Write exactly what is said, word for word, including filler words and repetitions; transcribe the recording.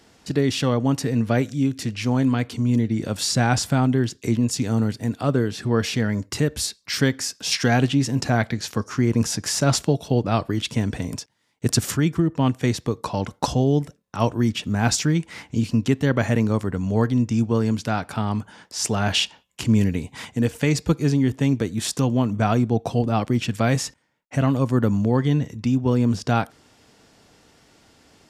Today's show, I want to invite you to join my community of SaaS founders, agency owners, and others who are sharing tips, tricks, strategies, and tactics for creating successful cold outreach campaigns. It's a free group on Facebook called Cold Outreach Mastery, and you can get there by heading over to morgandwilliams.com slash community. And if Facebook isn't your thing, but you still want valuable cold outreach advice, head on over to morgandwilliams dot com.